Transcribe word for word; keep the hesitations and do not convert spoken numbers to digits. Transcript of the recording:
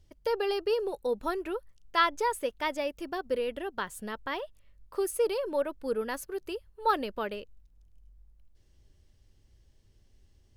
ଯେତେବେଳେ ବି ମୁଁ ଓଭନ୍‌ରୁ ତାଜା ସେକାଯାଇଥିବା ବ୍ରେଡ୍‌ର ବାସ୍ନା ପାଏ, ଖୁସିରେ ମୋର ପୁରୁଣା ସ୍ମୃତି ମନେପଡ଼େ।